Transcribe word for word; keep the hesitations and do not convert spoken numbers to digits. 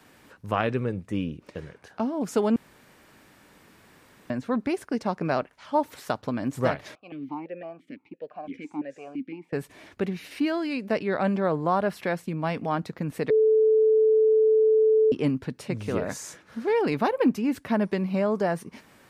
vitamin D in it. Oh, so when we're basically talking about health supplements, right? That, you know, vitamins that people kind of yes. take on a daily basis. But if you feel you, that you're under a lot of stress, you might want to consider in particular. Yes. Really, vitamin D has kind of been hailed as